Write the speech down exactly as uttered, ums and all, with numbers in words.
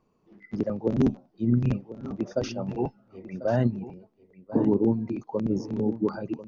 ngira ngo ni imwe mu bifasha ngo imibanire y'u Burundi ikomeze nubwo hari